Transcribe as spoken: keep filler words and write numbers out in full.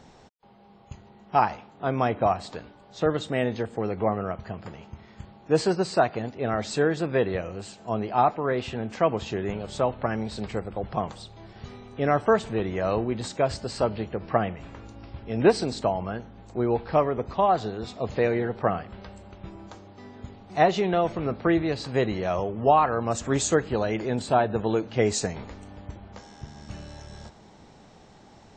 Hi, I'm Mike Austin, Service Manager for the Gorman-Rupp Company. This is the second in our series of videos on the operation and troubleshooting of self-priming centrifugal pumps. In our first video, we discussed the subject of priming. In this installment, we will cover the causes of failure to prime. As you know from the previous video, water must recirculate inside the volute casing.